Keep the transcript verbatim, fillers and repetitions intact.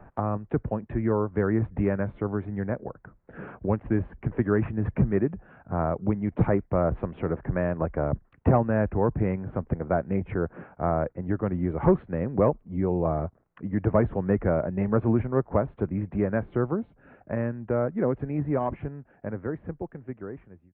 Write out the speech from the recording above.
um, to point to your various D N S servers in your network. Once this configuration is committed, uh, when you type uh, some sort of command like a telnet or ping, something of that nature, uh, and you're going to use a host name, well, you'll uh, your device will make a, a name resolution request to these D N S servers, and uh, you know, it's an easy option and a very simple configuration as you